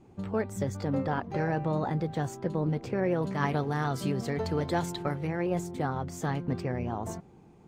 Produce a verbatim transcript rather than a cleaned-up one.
Port system. Durable and adjustable material guide allows user to adjust for various job site materials.